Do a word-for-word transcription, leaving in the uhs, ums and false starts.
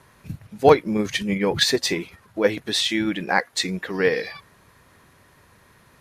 Voight moved to New York City, where he pursued an acting career.